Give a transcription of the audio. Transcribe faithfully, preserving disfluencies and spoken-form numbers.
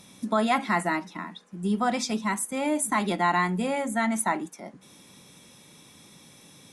باید حذر کرد. دیوار شکسته، سگ درنده، زن سلیطه.